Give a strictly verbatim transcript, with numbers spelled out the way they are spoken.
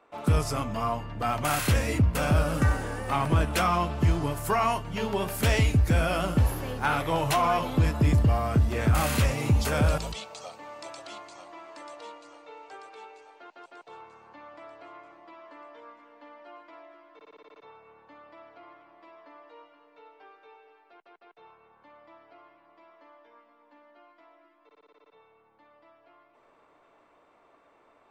Cause I'm all by my paper. I'm a dog, you a fraud, you a faker. I go hard with these bars, yeah, I'm major.